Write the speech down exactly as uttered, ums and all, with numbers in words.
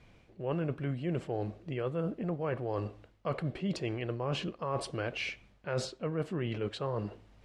One in a blue uniform, the other in a white one, are competing in a martial arts match as a referee looks on.